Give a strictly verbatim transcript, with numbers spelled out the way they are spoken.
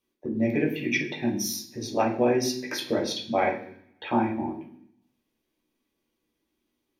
The negative future tense is likewise expressed by taihon.